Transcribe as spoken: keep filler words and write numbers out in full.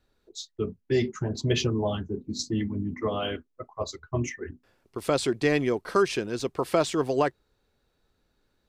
It's the big transmission lines that you see when you drive across a country. Professor Daniel Kirshen is a professor of electrical